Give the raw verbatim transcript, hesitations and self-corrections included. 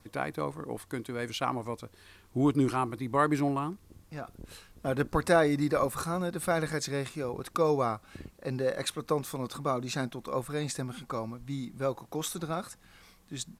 tijd over? Of kunt u even samenvatten hoe het nu gaat met die Barbizonlaan? Ja, nou, de partijen die erover gaan, de veiligheidsregio, het C O A en de exploitant van het gebouw, die zijn tot overeenstemming gekomen wie welke kosten draagt. Dus